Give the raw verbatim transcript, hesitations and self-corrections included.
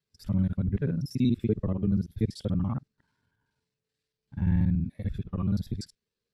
So I'm going to see if your problem is fixed or not. And if your problem is fixed,